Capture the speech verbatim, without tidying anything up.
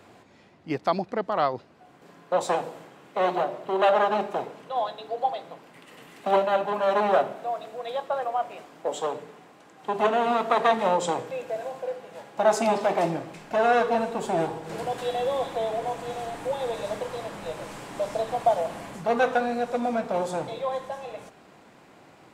y estamos preparados. Entonces, ella, ¿tú la agrediste? No, en ningún momento. ¿Tiene alguna herida? No, ninguna, ella está de lo más bien. José, ¿tú tienes hijos pequeños, José? Sí, tenemos tres hijos. Tres hijos pequeños. ¿Qué edad tienen tus hijos? Uno tiene doce, uno tiene nueve y el otro tiene siete. Los tres son varones. ¿Dónde están en estos momentos, José? Ellos están en la